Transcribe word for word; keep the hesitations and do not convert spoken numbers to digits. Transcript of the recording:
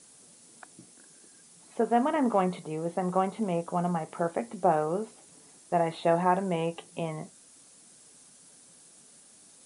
So then what I'm going to do is I'm going to make one of my perfect bows that I show how to make in